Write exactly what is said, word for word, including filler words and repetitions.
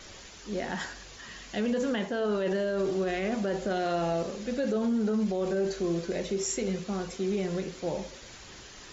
Yeah, I mean, it doesn't matter whether where, but uh, people don't don't bother to, to actually sit in front of T V and wait for